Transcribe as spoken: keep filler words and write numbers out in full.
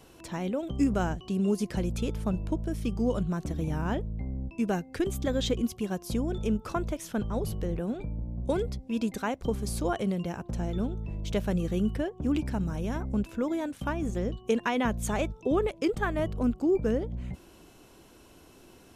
Teilung über die Musikalität von Puppe, Figur und Material, über künstlerische Inspiration im Kontext von Ausbildung und wie die drei ProfessorInnen der Abteilung, Stefanie Rinke, Julika Meyer und Florian Feisel, in einer Zeit ohne Internet und Google